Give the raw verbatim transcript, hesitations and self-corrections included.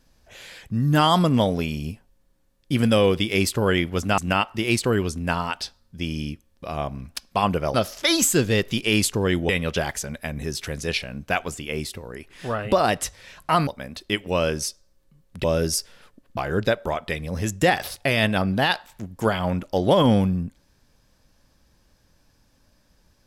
Nominally, even though the A story was not, not the A story was not the um, bomb development. The face of it, the A story was Daniel Jackson and his transition. That was the A story. Right. But on um, it was was fired that brought Daniel his death. And on that ground alone,